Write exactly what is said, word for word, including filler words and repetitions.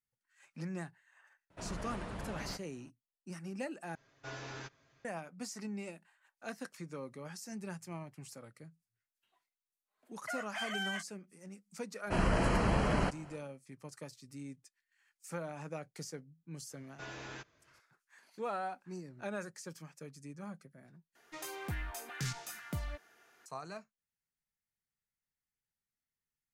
لأن سلطان اقترح شيء يعني لا لا لا بس لأني أثق في ذوقه وأحس عندنا اهتمامات مشتركة، واقترح لأنه سم يعني فجأة أنا جديدة في بودكاست جديد، فهذا كسب مستمع وأنا كسبت محتوى جديد وهكذا يعني. صالة